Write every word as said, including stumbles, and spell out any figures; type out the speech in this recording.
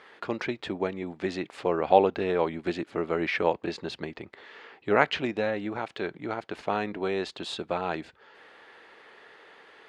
country to when you visit for a holiday or you visit for a very short business meeting. You're actually there. You have to you have to find ways to survive.